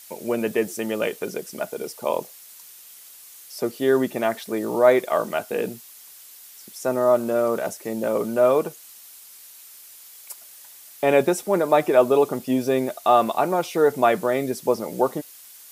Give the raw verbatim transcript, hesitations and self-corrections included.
when the did simulate physics method is called. So here we can actually write our method. So center on node, sknode node. And at this point, it might get a little confusing. Um, I'm not sure if my brain just wasn't working